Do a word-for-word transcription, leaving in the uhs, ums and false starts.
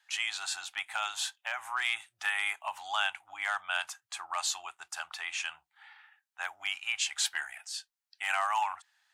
Jesus is because every day of Lent we are meant to wrestle with the temptation that we each experience in our own